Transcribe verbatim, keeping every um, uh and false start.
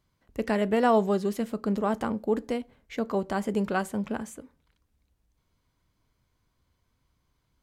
pe care Bella o văzuse făcând roata în curte și o căutase din clasă în clasă.